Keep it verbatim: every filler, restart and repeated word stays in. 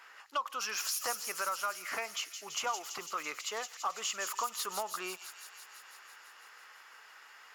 no, którzy już wstępnie wyrażali chęć udziału w tym projekcie, abyśmy w końcu mogli